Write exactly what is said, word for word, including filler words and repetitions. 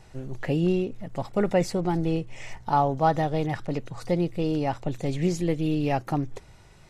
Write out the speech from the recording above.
کوي په خپل پیسو باندې او بعد غین خپل پښتني کوي یا خپل تجویز لري یا کم